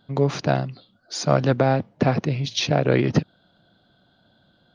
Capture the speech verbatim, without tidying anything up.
گفتم سال بعد تحت هیچ شرایطی